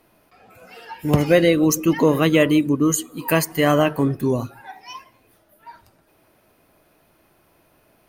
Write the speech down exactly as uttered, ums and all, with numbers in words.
Norbere gustuko gaiari buruz ikastea da kontua.